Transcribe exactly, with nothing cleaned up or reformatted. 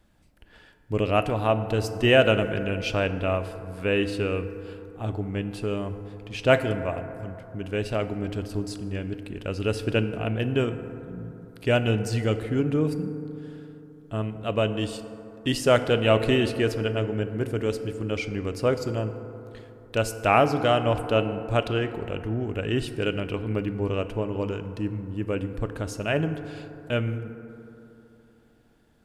Moderator haben, dass der dann am Ende entscheiden darf, welche Argumente die stärkeren waren und mit welcher Argumentationslinie er mitgeht. Also dass wir dann am Ende gerne einen Sieger küren dürfen, ähm, aber nicht, ich sage dann, ja okay, ich gehe jetzt mit deinen Argumenten mit, weil du hast mich wunderschön überzeugt, sondern dass da sogar noch dann Patrick oder du oder ich, wer dann halt auch immer die Moderatorenrolle in dem jeweiligen Podcast dann einnimmt, ähm,